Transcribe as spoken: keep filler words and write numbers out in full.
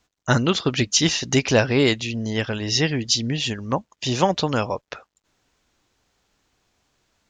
Un autre objectif déclaré est d'unir les érudits musulmans vivant en Europe.